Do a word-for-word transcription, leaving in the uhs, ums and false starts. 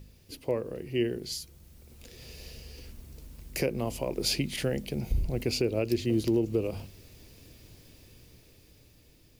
This part right here is cutting off all this heat shrink, and like I said, I just used a little bit of